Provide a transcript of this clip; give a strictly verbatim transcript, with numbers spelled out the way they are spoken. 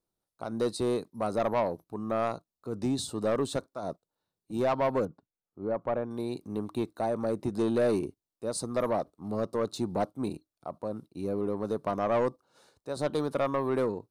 कांद्याचे बाजारभाव पुन्हा कधी सुधारू शकतात याबाबत व्यापाऱ्यांनी नेमकी काय माहिती दिली आहे त्या संदर्भात महत्त्वाची बातमी आपण या व्हिडिओमध्ये पाहणार आहोत। त्यासाठी मित्रांनो व्हिडिओ